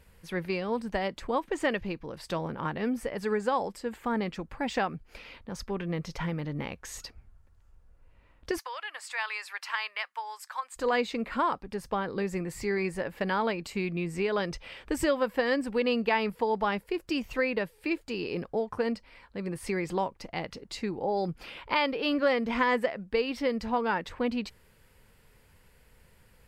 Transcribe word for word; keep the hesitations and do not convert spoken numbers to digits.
It's revealed that twelve percent of people have stolen items as a result of financial pressure. Now, sport and entertainment are next. To sport, and Australia's retained netball's Constellation Cup despite losing the series finale to New Zealand. The Silver Ferns winning Game four by fifty-three to fifty in Auckland, leaving the series locked at two all. And England has beaten Tonga twenty-two.